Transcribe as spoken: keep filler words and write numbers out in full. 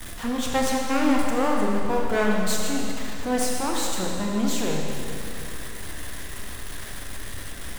How much better a man after all than the poor girl in the street, who is forced to it by misery?